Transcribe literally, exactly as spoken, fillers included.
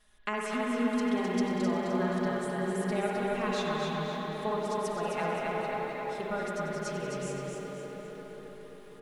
As he moved again to the door and left us, the hysterical passion forced its way out of him. He burst into tears.